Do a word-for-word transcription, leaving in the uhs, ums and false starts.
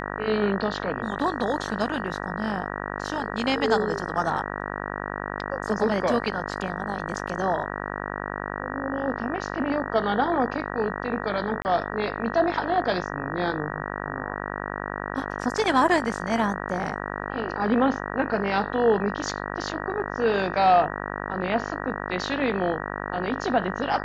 うん、確かに。もうどんどん大きくなるんですかね。私はにねんめなので、ちょっとまだそこまで長期の知見がないんですけど。うん、試してみようかな。ランは結構売ってるから、なんかね、見た目華やかですもんね、あの、あ、そっちにもあるんですね、ランって。うん、あります。なんかね、あと、メキシコって植物が、あの、安くって種類も、あの、市場でずらっ